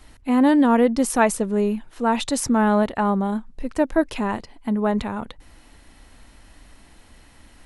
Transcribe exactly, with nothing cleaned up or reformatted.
Anna nodded decisively, flashed a smile at Alma, picked up her cat, and went out.